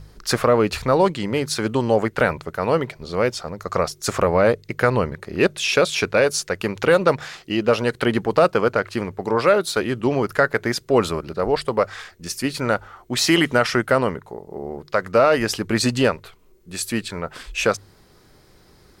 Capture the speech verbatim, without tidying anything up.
цифровые технологии имеется в виду новый тренд в экономике, называется она как раз цифровая экономика. И это сейчас считается таким трендом, и даже некоторые депутаты в это активно погружаются и думают, как это использовать для того, чтобы действительно усилить нашу экономику. Тогда, если президент действительно сейчас